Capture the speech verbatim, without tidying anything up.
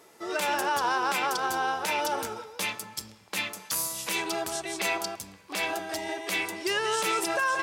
You stop